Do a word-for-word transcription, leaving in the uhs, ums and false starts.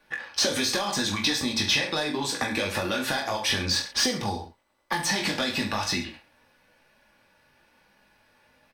So for starters, we just need to check labels and go for low-fat options. Simple. And take a bacon butty.